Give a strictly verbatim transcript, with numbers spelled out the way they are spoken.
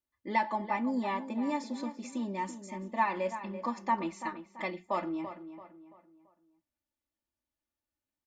La compañía tenía sus oficinas centrales en Costa Mesa, California.